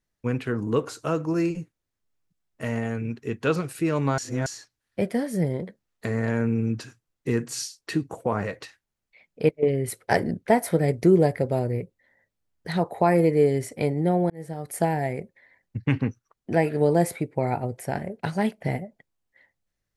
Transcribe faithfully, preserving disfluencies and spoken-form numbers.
winter looks ugly and it doesn't feel nice. Yes. It doesn't. And it's too quiet. It is. I, that's what I do like about it. How quiet it is, and no one is outside. Like, well, less people are outside. I like that.